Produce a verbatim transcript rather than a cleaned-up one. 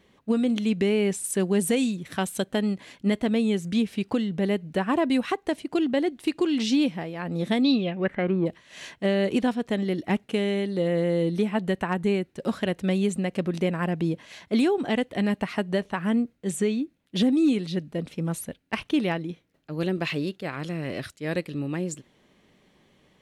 ومن لباس وزي خاصة نتميز به في كل بلد عربي وحتى في كل بلد في كل جهة يعني غنية وثرية، إضافة للأكل لعدة عادات أخرى تميزنا كبلدان عربية. اليوم أردت أن أتحدث عن زي جميل جدا في مصر، أحكي لي عليه. أولا بحييك على اختيارك المميز